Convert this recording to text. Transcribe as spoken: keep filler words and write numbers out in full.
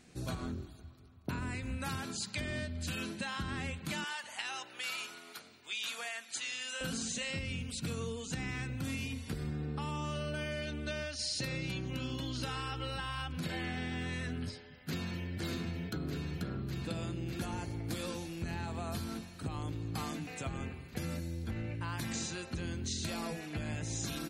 I'm not scared to die, God help me. We went to the same schools and we all learned the same rules of lament. The knot will never come undone. Accidents shall mercy